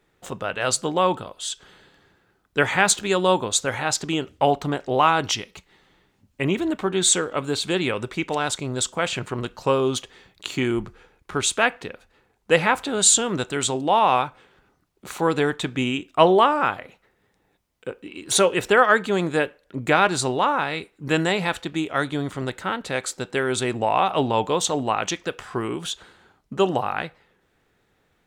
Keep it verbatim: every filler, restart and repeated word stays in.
alphabet as the logos. There has to be a logos. There has to be an ultimate logic. And even the producer of this video, the people asking this question from the closed cube perspective, they have to assume that there's a law for there to be a lie. So if they're arguing that God is a lie, then they have to be arguing from the context that there is a law, a logos, a logic that proves the lie.